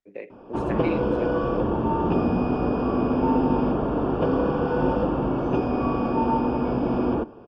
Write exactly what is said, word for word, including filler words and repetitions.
بداية مستحيل تسوي.